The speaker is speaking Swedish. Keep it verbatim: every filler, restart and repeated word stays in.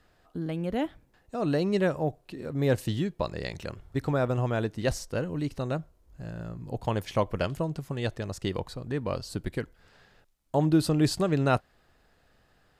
längre. Ja, längre och mer fördjupande egentligen. Vi kommer även ha med lite gäster och liknande. Och har ni förslag på den fronten får ni jättegärna skriva också. Det är bara superkul. Om du som lyssnar vill nät